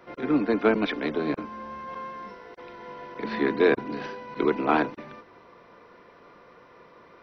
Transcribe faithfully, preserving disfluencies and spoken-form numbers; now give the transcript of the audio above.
You don't think very much of me, do you? If you did, you wouldn't lie to me.